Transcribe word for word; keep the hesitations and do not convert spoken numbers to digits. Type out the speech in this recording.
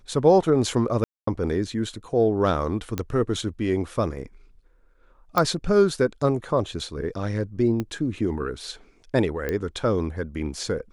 Subalterns from other companies used to call round for the purpose of being funny. I suppose that unconsciously I had been too humorous. Anyway, the tone had been set.